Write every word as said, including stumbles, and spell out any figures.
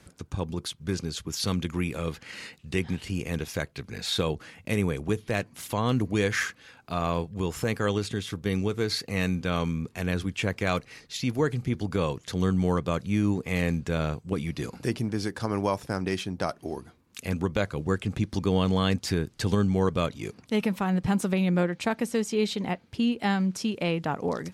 the public's business with some degree of dignity and effectiveness. So anyway, with that fond wish, uh, we'll thank our listeners for being with us. And um, and as we check out, Steve, where can people go to learn more about you and uh, what you do? They can visit commonwealth foundation dot org. And Rebecca, where can people go online to, to learn more about you? They can find the Pennsylvania Motor Truck Association at p m t a dot org.